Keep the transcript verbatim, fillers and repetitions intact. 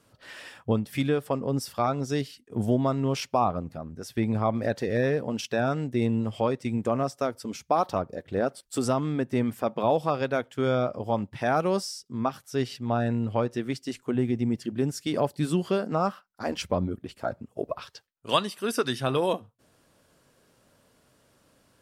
Und viele von uns fragen sich, wo man nur sparen kann. Deswegen haben R T L und Stern den heutigen Donnerstag zum Spartag erklärt. Zusammen mit dem Verbraucherredakteur Ron Perdus macht sich mein heute wichtig Kollege Dimitri Blinski auf die Suche nach Einsparmöglichkeiten. Obacht. Ron, ich grüße dich. Hallo.